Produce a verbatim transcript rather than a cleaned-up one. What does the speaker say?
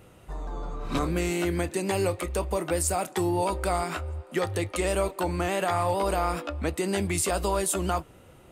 Mami, me tienes loquito por besar tu boca. Yo te quiero comer ahora. Me tienen viciado, es una...